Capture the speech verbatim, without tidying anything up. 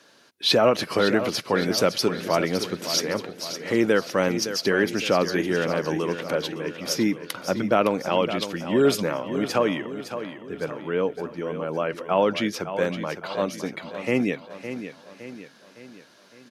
Shout out to Clarity for supporting this episode and providing us with the samples. Hey there, friends. It's Darius Mashazda here, and I have a little confession to make. You see, I've been battling allergies for years now. Let me tell you, they've been a real ordeal in my life. Allergies have been my constant companion.